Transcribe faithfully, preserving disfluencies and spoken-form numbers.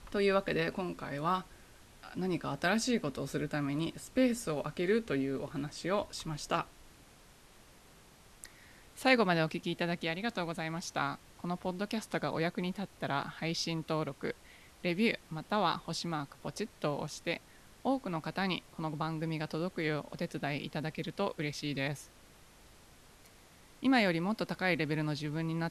というわけで今回は何か新しいことをするためにスペースを空けるというお話をしました。最後までお聞きいただきありがとうございました。このポッドキャストがお役に立ったら配信登録、レビューまたは星マークポチッと押して多くの方にこの番組が届くようお手伝いいただけると嬉しいです。今よりもっと高いレベルの自分になっ